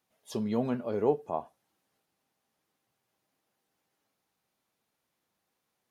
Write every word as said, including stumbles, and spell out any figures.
Zum jungen Europa.